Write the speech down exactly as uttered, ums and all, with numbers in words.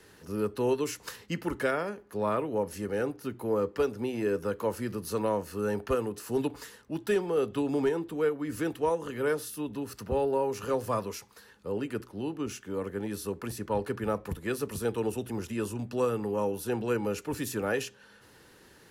de a todos. E por cá, claro, obviamente, com a pandemia da covid dezanove em pano de fundo, o tema do momento é o eventual regresso do futebol aos relevados. A Liga de Clubes, que organiza o principal campeonato português, apresentou nos últimos dias um plano aos emblemas profissionais